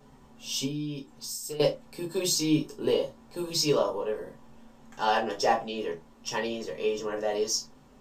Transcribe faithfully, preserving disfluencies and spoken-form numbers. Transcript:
Shi se kukushi li kukushi la whatever. Uh, I don't know, Japanese or Chinese or Asian, whatever that is.